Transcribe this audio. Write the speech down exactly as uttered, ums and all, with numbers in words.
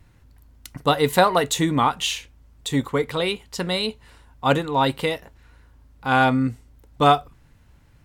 But it felt like too much, too quickly to me. I didn't like it. Um, but